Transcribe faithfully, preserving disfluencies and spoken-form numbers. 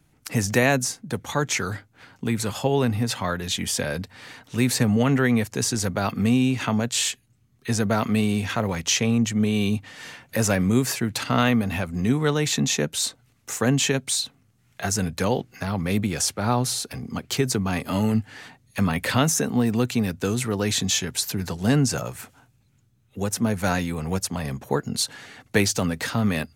His dad's departure leaves a hole in his heart, as you said, leaves him wondering if this is about me, how much is about me, how do I change me as I move through time and have new relationships, friendships, as an adult, now maybe a spouse and my kids of my own. Am I constantly looking at those relationships through the lens of what's my value and what's my importance based on the comment